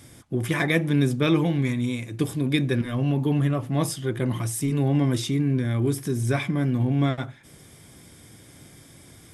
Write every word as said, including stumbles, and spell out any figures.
وفي حاجات بالنسبة لهم يعني تخنوا جدا. يعني هم جم هنا في مصر كانوا حاسين وهم ماشيين وسط الزحمة ان هم